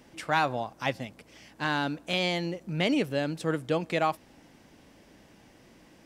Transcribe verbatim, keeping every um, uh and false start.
travel, I think. Um, and many of them sort of don't get off